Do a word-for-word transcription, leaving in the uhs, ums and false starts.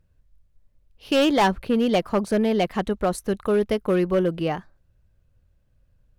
সেই লাভখিনি লেখকজনে লেখাটো প্ৰস্তুত কৰোঁতে কৰিবলগীয়া